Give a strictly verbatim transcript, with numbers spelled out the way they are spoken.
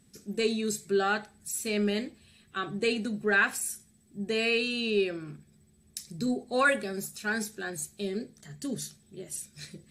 they use blood, semen, um, they do grafts, they um, do organs, transplants, and tattoos. Yes.